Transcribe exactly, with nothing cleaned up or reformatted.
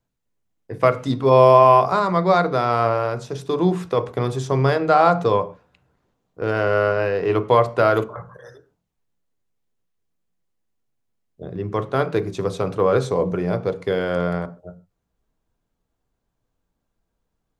E far tipo, ah, ma guarda, c'è sto rooftop che non ci sono mai andato, eh, e lo porta, lo porta- eh, L'importante è che ci facciano trovare sobri, eh, perché